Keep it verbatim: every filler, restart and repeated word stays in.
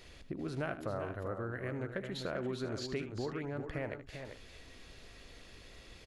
It was not found, however, and the countryside was in a state bordering on panic.